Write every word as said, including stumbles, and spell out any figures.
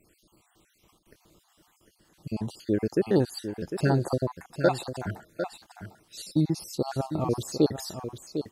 And here it is, here it is, ten seven, ten seven, C seven oh six,